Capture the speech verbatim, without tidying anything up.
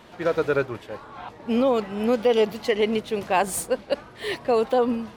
Perioada de reducere. Nu, nu de reducere în niciun caz. Căutăm